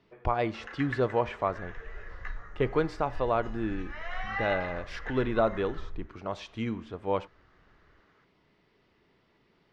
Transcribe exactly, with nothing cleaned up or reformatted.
pais, tios, avós fazem. Que é quando se está a falar de, da escolaridade deles, tipo os nossos tios, avós,